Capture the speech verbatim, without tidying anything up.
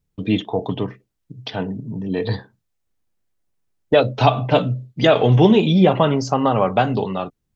bir kokudur kendileri. Ya ta, ta- ya o- bunu iyi yapan insanlar var. Ben de onlardan